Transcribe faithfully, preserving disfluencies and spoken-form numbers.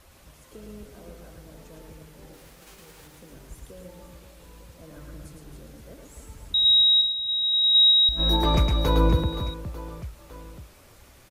skin. I will have an adrenaline into my skin, and I'll continue doing this.